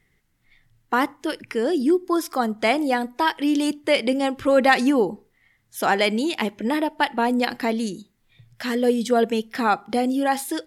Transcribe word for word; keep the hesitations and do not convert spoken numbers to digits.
Patut ke you post konten yang tak related dengan produk you? Soalan ni I pernah dapat banyak kali. Kalau you jual makeup dan you rasa